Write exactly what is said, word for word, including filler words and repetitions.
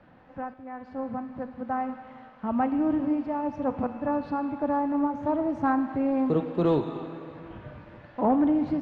प्रातिहार्षो वंशत्वदाय हमलियूर बीजा सुरभद्र शांति कराय नमः सर्व शांति कुरु कुरु ओम ऋषि